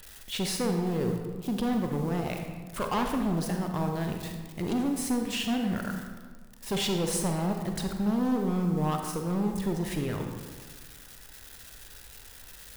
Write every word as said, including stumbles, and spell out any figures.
She soon knew he gambled away, for often he was out all night, and even seemed to shun her. So she was sad and took many long walks alone through the field.